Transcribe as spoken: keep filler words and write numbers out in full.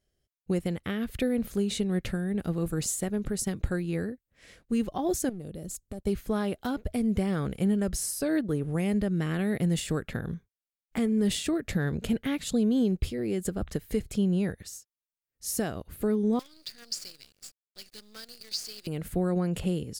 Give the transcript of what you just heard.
With an after-inflation return of over seven percent per year, we've also noticed that they fly up and down in an absurdly random manner in the short term. And the short term can actually mean periods of up to fifteen years. So, for long-term savings, like the money you're saving in four oh one k's